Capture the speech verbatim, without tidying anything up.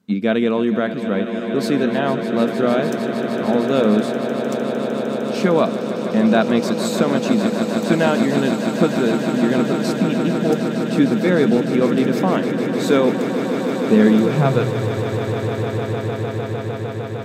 You got to get all your brackets right. You'll see that now, left drive, all of those show up, and that makes it so much easier. So now you're going to put the you're going to put the speed equal to the variable you already defined. So there you have it.